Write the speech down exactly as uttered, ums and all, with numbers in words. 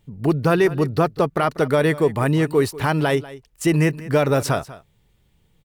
बुद्धले बुद्धत्व प्राप्त गरेको भनिएको स्थानलाई चिह्नित गर्दछ।